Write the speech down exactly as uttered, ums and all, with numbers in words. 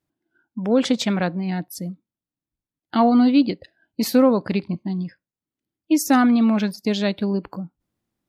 Больше, чем родные отцы. А он увидит и сурово крикнет на них. И сам не может сдержать улыбку.